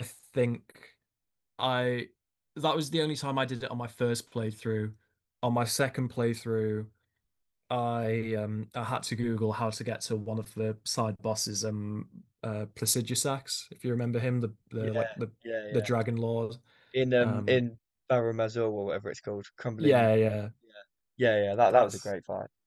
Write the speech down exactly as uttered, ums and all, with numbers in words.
I think I that was the only time I did it on my first playthrough. On my second playthrough, I um I had to Google how to get to one of the side bosses, um uh Placidusax, if you remember him, the the Yeah, like the yeah, the yeah. Dragon Lord. In um Um in Barrow Mazur or whatever it's called, Crumbling. yeah, yeah. Yeah, yeah, yeah. That that was a That's great fight.